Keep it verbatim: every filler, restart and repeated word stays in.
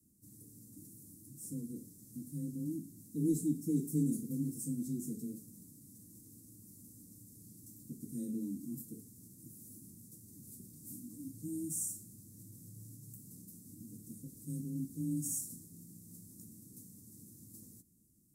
So that, okay, well, there is you pre-tin it, but doesn't make it so much easier to put the cable on after in place. Put the hot cable in place.